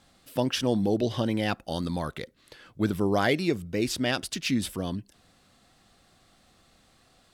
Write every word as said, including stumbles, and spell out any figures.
functional mobile hunting app on the market. With a variety of base maps to choose from,